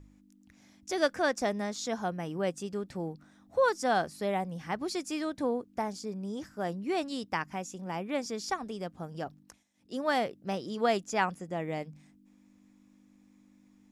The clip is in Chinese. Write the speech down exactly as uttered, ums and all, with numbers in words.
这个课程呢，适合每一位基督徒，或者虽然你还不是基督徒，但是你很愿意打开心来认识上帝的朋友，因为每一位这样子的人，